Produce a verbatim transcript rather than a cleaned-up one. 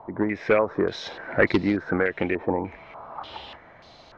degrees Celsius. I could use some air conditioning.